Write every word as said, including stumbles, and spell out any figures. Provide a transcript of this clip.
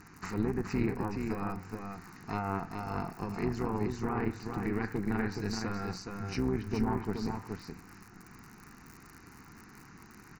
validity of, uh, uh, uh, of Israel's right to be recognized as a Jewish democracy.